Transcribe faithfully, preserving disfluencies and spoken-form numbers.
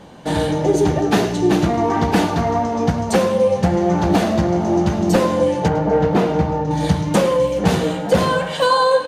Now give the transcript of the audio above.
Is it okay to Daddy, Daddy, Daddy, don't hold